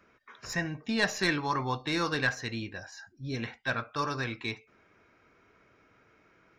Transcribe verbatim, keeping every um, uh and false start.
Sentíase el borboteo de las heridas y el estertor del que